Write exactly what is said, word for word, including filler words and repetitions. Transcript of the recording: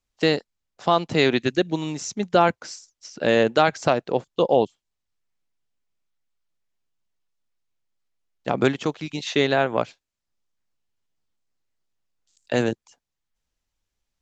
İşte fan teoride de bunun ismi Dark, e, Dark Side of the Oz. Ya böyle çok ilginç şeyler var. Evet.